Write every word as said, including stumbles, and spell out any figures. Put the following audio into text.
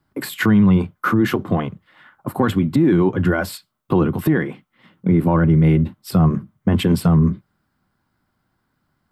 extremely crucial point. Of course, we do address political theory. We've already made some, mentioned some